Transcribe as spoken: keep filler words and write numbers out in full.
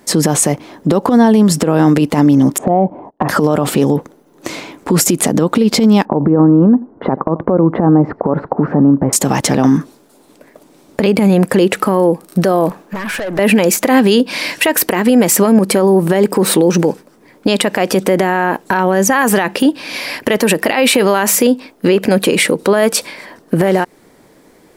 sú zase dokonalým zdrojom vitamínu C a chlorofilu. Pustiť sa do klíčenia obilnín však odporúčame skôr skúseným pestovateľom. Pridaním klíčkov do našej bežnej stravy však spravíme svojmu telu veľkú službu. Nečakajte teda ale zázraky, pretože krajšie vlasy, vypnutejšiu pleť, veľa